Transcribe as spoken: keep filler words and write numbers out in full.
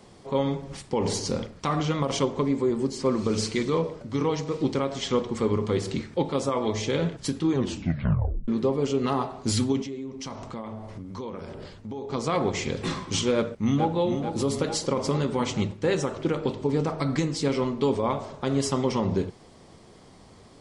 w Polsce, także marszałkowi województwa lubelskiego, groźbę utraty środków europejskich. Okazało się, cytując ludowe, że na złodzieju czapka gore, bo okazało się, że mogą zostać stracone właśnie te, za które odpowiada agencja rządowa, a nie samorządy.